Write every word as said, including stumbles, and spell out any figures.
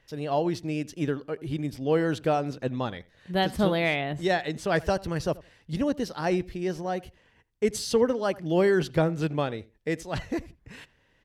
And he always needs either he needs lawyers, guns, and money. That's so, hilarious. Yeah, and so I thought to myself, you know what this I E P is like? It's sort of like lawyers, guns, and money. It's like